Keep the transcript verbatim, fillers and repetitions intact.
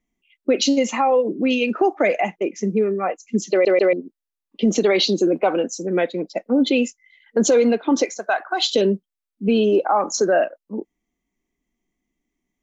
which is how we incorporate ethics and human rights consider- considerations in the governance of emerging technologies. And so in the context of that question, the answer that